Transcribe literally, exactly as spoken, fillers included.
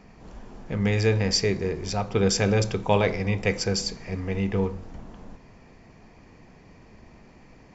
Amazon has said that it's up to the sellers to collect any taxes and many don't